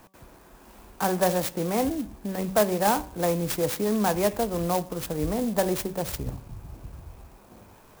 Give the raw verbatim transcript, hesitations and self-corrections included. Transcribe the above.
El desistiment no impedirà la iniciació immediata d'un nou procediment de licitació.